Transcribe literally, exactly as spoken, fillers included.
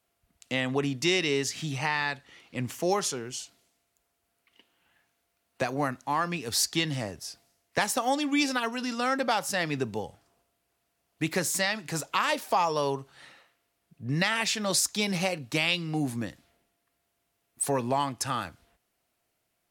And what he did is he had enforcers that were an army of skinheads. That's the only reason I really learned about Sammy the Bull. Because Sam, because I followed national skinhead gang movement for a long time.